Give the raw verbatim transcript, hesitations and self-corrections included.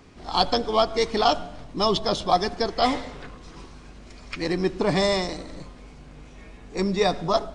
आतंकवाद के खिलाफ मैं उसका स्वागत करता हूं। मेरे मित्र हैं एम जे अकबर,